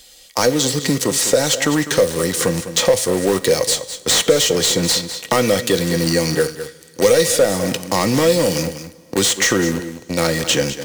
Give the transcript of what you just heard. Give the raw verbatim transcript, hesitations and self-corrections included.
I was looking for faster recovery from tougher workouts, especially since I'm not getting any younger. What I found on my own was true Niagen.